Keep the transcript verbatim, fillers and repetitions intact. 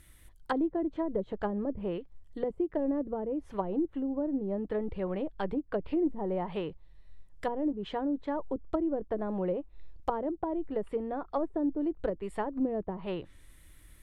अलीकडच्या दशकांमध्ये लसीकरणाद्वारे स्वाईन फ्लूवर नियंत्रण ठेवणे अधिक कठीण झाले आहे, कारण विषाणूच्या उत्परिवर्तनामुळे पारंपरिक लसींना असंतुलित प्रतिसाद मिळत आहे.